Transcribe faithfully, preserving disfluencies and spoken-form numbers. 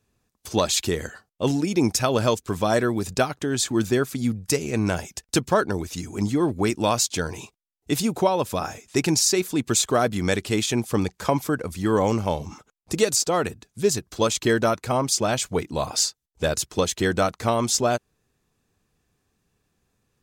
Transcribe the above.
PlushCare, a leading telehealth provider with doctors who are there for you day and night to partner with you in your weight loss journey. If you qualify, they can safely prescribe you medication from the comfort of your own home. To get started, visit plushcare.com slash weight loss. That's plushcare.com slash